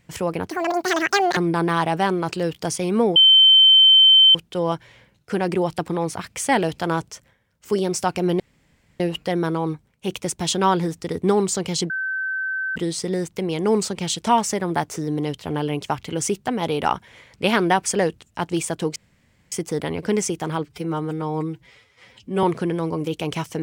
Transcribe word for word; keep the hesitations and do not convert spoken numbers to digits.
frågan att en enda nära vän att luta sig emot och kunna gråta på någons axel, utan att få enstaka minuter med någon häktespersonal hit och dit. Någon som kanske bryr sig lite mer. Någon som kanske tar sig de där tio minuterna eller en kvart till att sitta med det idag. Det hände absolut att vissa tog sig tiden. Jag kunde sitta en halvtimme med någon. Någon kunde någon gång dricka en kaffe